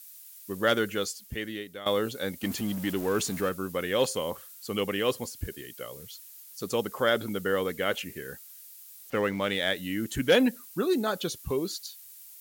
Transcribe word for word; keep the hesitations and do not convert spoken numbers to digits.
would rather just pay the eight dollars and continue to be the worst and drive everybody else off, so nobody else wants to pay the eight dollars. So it's all the crabs in the barrel that got you here, throwing money at you to then really not just post